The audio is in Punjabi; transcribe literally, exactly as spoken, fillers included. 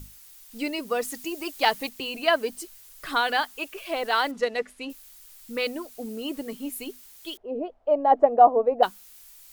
ਯੂਨੀਵਰਸਿਟੀ ਦੇ ਕੈਫੇਟੇਰੀਆ ਵਿੱਚ ਖਾਣਾ ਇੱਕ ਹੈਰਾਨਜਨਕ ਸੀ। ਮੈਨੂੰ ਉਮੀਦ ਨਹੀਂ ਸੀ ਕੀ ਇਹ ਇੰਨਾ ਚੰਗਾ ਹੋਵੇਗਾ।